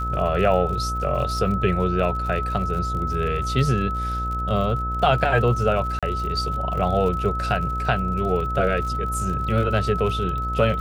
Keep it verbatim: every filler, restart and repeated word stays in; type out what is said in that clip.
呃要呃生病或者要开抗生素之类的，其实呃大概都知道要开一些什么、啊，然后就看看如果大概几个字，因为那些都是专有